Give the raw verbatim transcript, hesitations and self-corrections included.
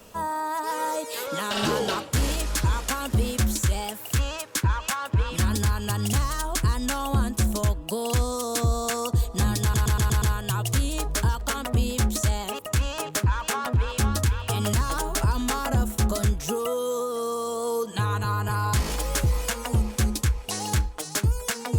Na na na peep, I can't peep safe. Na na na now, I no want to forgo. Na na na na na na peep, I can't peep safe. And now I'm out of control. Na na na.